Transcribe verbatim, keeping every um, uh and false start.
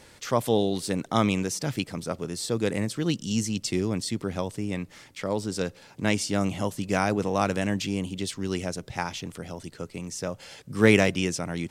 truffles, and I mean, the stuff he comes up with is so good, and it's really easy too, and super healthy. And Charles is a nice, young, healthy guy with a lot of energy, and he just really has a passion for healthy cooking. So great ideas on our YouTube.